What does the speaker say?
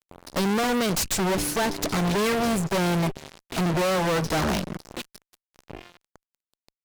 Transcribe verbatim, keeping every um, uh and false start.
a moment to reflect on where we've been and where we're going.